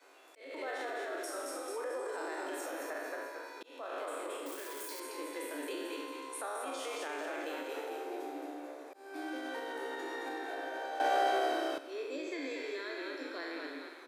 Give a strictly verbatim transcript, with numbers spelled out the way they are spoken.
తెలుగు భాషా దినోత్సవం మూడవ భాగానికి స్వాగతం. ఈ పాడ్కాస్ట్ని ప్రొడ్యూస్ చేసి వినిపిస్తుంది సౌమ్య శ్రీ రాఘవండి. ఏ దేశం ఏదినా ఋతుకాలం